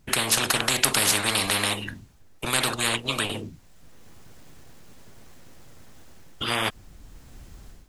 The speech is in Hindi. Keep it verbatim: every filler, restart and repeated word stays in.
कैंसिल कर दी तो पैसे भी नहीं देने, मैं तो गया ही नहीं भाई। हाँ